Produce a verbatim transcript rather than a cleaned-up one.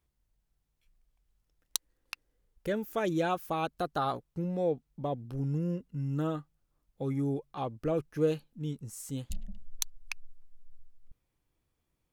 Ken fa ya fa tata kumo ba bunu na oyo a blau chwe ni nsien.